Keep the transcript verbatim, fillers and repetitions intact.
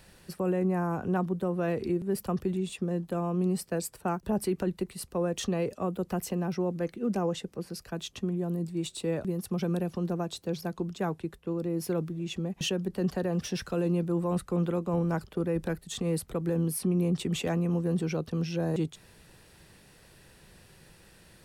Zezwolenia na budowę i wystąpiliśmy do Ministerstwa Pracy i Polityki Społecznej o dotację na żłobek i udało się pozyskać trzy miliony dwieście, więc możemy refundować też zakup działki, który zrobiliśmy, żeby ten teren przy szkole nie był wąską drogą, na której praktycznie jest problem z minięciem się, a nie mówiąc już o tym, że dzieci